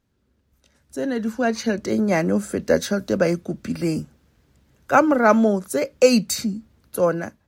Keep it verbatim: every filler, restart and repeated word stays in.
Tsene di fuwa tšhelete e nyane ho feta tšhelete ba e kopileng. Ka mora moo tse eighty tsona